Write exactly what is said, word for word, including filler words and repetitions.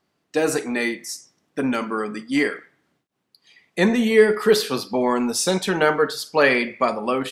designates the number of the year. In the year Chris was born, the center number displayed by the low